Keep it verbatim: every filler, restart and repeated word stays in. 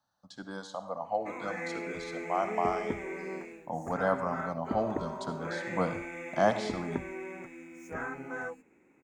to this. I'm going to hold them to this in my mind or whatever. I'm going to hold them to this. But actually,